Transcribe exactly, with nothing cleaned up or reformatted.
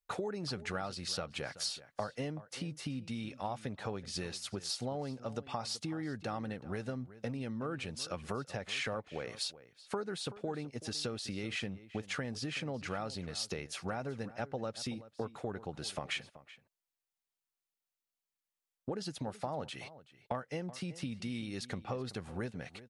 Courtings of drowsy subjects, or M T T D, often coexists with slowing of the posterior dominant rhythm and the emergence of vertex sharp waves, further supporting its association with transitional drowsiness states rather than epilepsy or cortical dysfunction. What is its morphology? Our M T T D is composed of rhythmic,